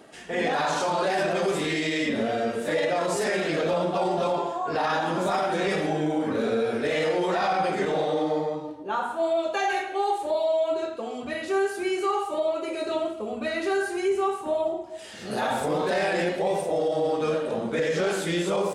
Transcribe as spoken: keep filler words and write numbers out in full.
Et la chandelle rosine fait danser le rigodon don don, la bouvade les roule, les roules à reculons. La fontaine est profonde, tombée je suis au fond, digue-don, tombée je suis au fond. La fontaine est profonde, tombée je suis au fond.